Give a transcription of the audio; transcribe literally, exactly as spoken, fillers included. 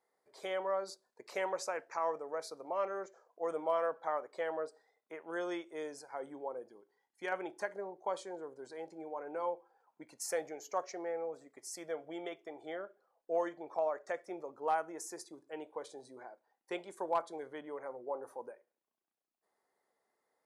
cameras, the camera side power the rest of the monitors, or the monitor power the cameras. It really is how you want to do it. If you have any technical questions or if there's anything you want to know, we could send you instruction manuals. You could see them. We make them here. Or you can call our tech team. They'll gladly assist you with any questions you have. Thank you for watching the video and have a wonderful day.